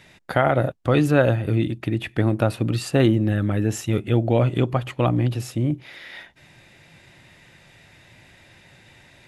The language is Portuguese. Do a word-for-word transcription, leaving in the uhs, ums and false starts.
Cara, pois é, eu i- queria te perguntar sobre isso aí, né? Mas assim, eu, eu gosto, eu particularmente assim,